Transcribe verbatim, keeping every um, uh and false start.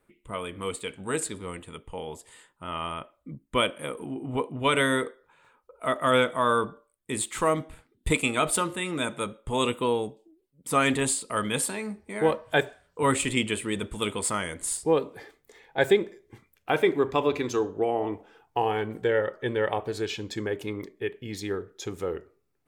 probably most at risk of going to the polls. Uh, but w- what are, are, are, are, is Trump picking up something that the political scientists are missing here? Well, I, or should he just read the political science? Well, I think, I think Republicans are wrong on their, in their opposition to making it easier to vote.